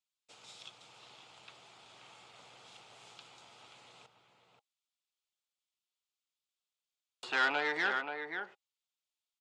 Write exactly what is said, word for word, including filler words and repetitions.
Sarah, know you're here? Sarah, know you're here?